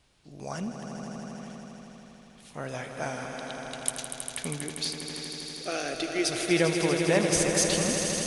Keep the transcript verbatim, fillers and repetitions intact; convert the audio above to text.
one for like uh, twin groups. Uh, degrees of freedom for them is sixteen.